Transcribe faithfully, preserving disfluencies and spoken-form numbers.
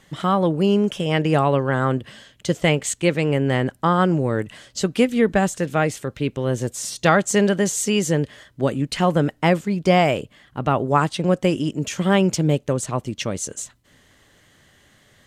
Halloween candy all around to Thanksgiving and then onward. So give your best advice for people as it starts into this season, what you tell them every day about watching what they eat and trying to make those healthy choices.